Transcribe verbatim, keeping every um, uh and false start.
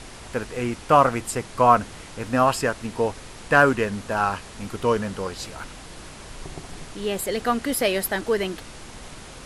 että ei tarvitsekaan, että ne asiat niin kuin täydentää niin kuin toinen toisiaan. Jes, eli on kyse jostain kuitenkin